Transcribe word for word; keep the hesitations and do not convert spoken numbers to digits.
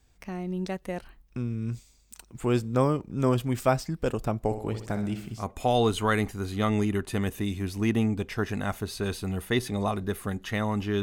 acá en Inglaterra? Mm, pues no, no es muy fácil, pero tampoco oh, es tan yeah. difícil. Uh, Paul is writing to this young leader, Timothy, who's leading the church in Ephesus, and they're facing a lot of different challenges.